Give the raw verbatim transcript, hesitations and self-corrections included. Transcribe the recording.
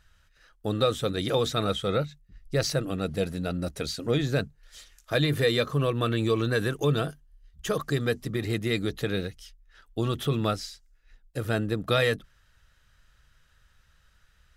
Ondan sonra ya o sana sorar ya sen ona derdini anlatırsın. O yüzden halifeye yakın olmanın yolu nedir? Ona çok kıymetli bir hediye götürerek, unutulmaz, efendim gayet